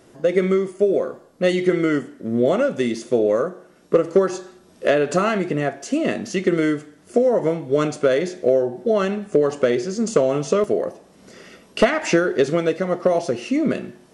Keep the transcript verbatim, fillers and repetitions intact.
they can move four. Now you can move one of these four, but of course at a time you can have ten. So you can move four of them one space, or one four spaces, and so on and so forth. Capture is when they come across a human.